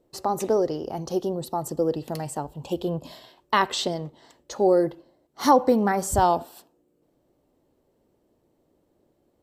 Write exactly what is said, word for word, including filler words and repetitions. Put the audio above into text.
responsibility and taking responsibility for myself and taking action toward helping myself